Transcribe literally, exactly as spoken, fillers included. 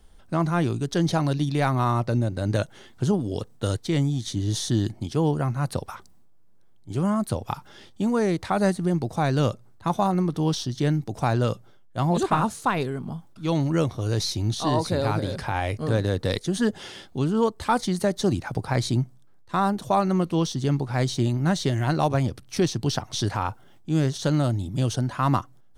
让他有一个正向的力量啊，等等等等。可是我的建议其实是，你就让他走吧，你就让他走吧，因为他在这边不快乐，他花了那么多时间不快乐，然后他把他 fire 吗？用任何的形式请他离开。oh, okay, okay. 对对对，就是我是说，他其实在这里他不开心，他花了那么多时间不开心，那显然老板也确实不赏识他，因为生了你没有生他嘛。